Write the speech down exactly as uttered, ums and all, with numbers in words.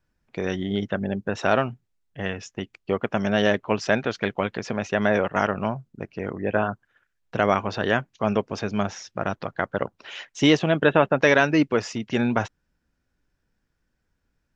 que de allí también empezaron. Este, y creo que también allá hay call centers, que el cual que se me hacía medio raro, ¿no? De que hubiera trabajos allá, cuando pues es más barato acá, pero sí es una empresa bastante grande y pues sí tienen